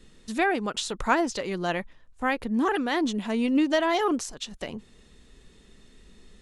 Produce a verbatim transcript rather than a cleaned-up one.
I was very much surprised at your letter, for I could not imagine how you knew that I owned such a thing.